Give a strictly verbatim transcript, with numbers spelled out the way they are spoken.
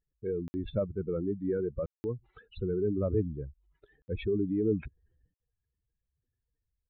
el dissabte per la nit, dia de Pasqua, celebrem la vetlla. Això li diem el